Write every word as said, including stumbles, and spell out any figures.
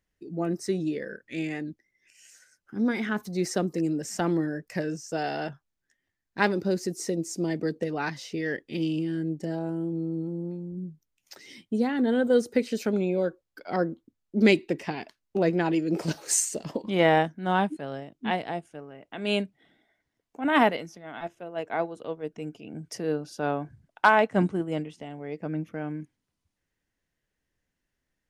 once a year, and I might have to do something in the summer because uh, I haven't posted since my birthday last year, and um, yeah, none of those pictures from New York are make the cut, like not even close. So yeah, no, I feel it. I I feel it. I mean, when I had an Instagram, I feel like I was overthinking too. So I completely understand where you're coming from.